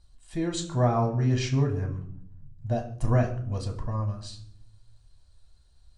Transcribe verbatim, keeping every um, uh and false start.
Fierce growl reassured him. That threat was a promise.